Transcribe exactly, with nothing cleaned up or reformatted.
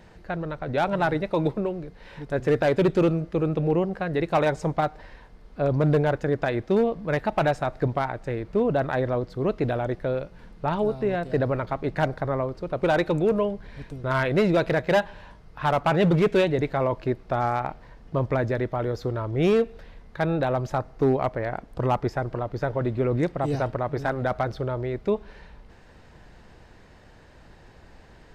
kan menangkap, jangan larinya ke gunung gitu. Nah, cerita itu diturun-turun-temurunkan. Jadi kalau yang sempat e, mendengar cerita itu, mereka pada saat gempa Aceh itu dan air laut surut tidak lari ke laut, laut ya, ya, tidak menangkap ikan karena laut surut, tapi lari ke gunung. Betul. Nah, ini juga kira-kira harapannya begitu ya. Jadi kalau kita mempelajari paleo tsunami, kan dalam satu apa ya perlapisan-perlapisan, kalau di geologi perlapisan-perlapisan ya, endapan tsunami itu